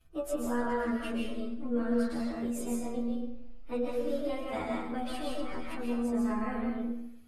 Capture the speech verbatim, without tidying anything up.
It's a wild country, the monster he said to me, and if we get there, we're sure to have troubles of our own.